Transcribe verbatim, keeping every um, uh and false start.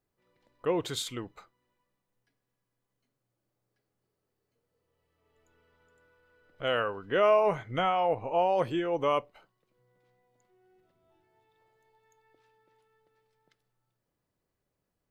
Go to sloop. There we go. Now all healed up.